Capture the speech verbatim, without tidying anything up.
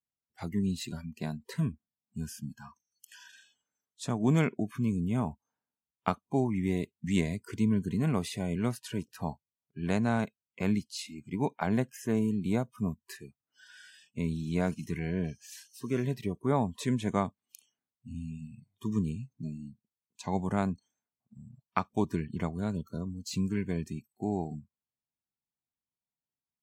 박용인 씨가 함께한 틈이었습니다. 자, 오늘 오프닝은요. 악보 위에, 위에 그림을 그리는 러시아 일러스트레이터 레나 엘리치 그리고 알렉세이 리아프노트의 이 이야기들을 소개를 해드렸고요. 지금 제가 이 두 분이 네, 작업을 한 악보들이라고 해야 될까요? 뭐 징글벨도 있고